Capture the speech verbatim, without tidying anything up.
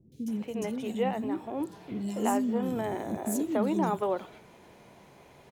जी, في जी, النتيجة أنهم لازم آه، نسوي نزيد ناظورة.